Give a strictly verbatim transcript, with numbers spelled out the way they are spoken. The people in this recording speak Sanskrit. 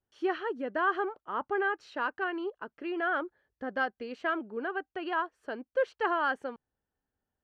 ह्यः यदाहम् आपणात् शाकानि अक्रीणाम् तदा तेषां गुणवत्तया सन्तुष्टः आसम्।